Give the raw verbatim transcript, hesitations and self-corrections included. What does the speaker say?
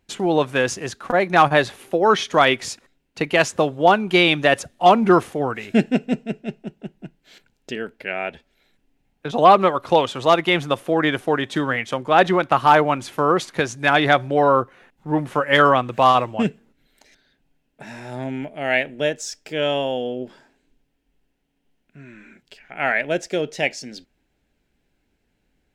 rule of this is Craig now has four strikes to guess the one game that's under forty. Dear God. There's a lot of them that were close. There's a lot of games in the forty to forty-two range. So I'm glad you went the high ones first, because now you have more room for error on the bottom one. um. All right, let's go. All right, let's go Texans.